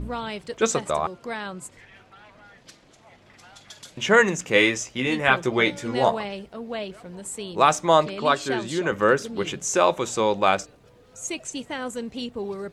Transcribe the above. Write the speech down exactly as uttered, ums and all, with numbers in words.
arrived at Just the festival grounds. In Chernon's case, he didn't have to wait too long. Way away from the scene. Last month, Collector's Universe, which itself was sold last... sixty thousand people were